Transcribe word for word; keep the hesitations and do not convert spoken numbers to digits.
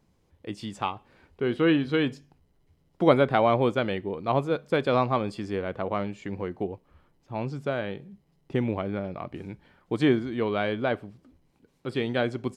A 七 X， 对，所以所以不管在台湾或者在美国，然后再再加上他们其实也来台湾巡回过，好像是在天母还是在哪边，我记得有来 live， 而且应该是不